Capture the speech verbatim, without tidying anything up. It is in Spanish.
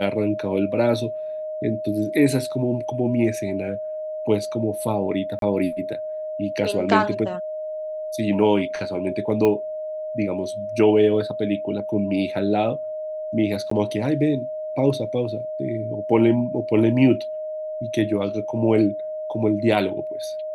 arrancado el brazo. Entonces esa es como, como mi escena, pues como favorita, favorita. Y Me casualmente, pues encanta. sí, no, y casualmente cuando, digamos, yo veo esa película con mi hija al lado, mi hija es como que, ay, ven, pausa, pausa, eh, o ponle, o ponle mute, y que yo haga como el, como el diálogo, pues.